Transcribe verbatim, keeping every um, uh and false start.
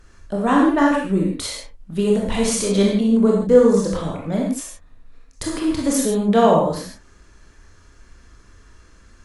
A roundabout route via the postage and inward bills departments took him to the swing doors.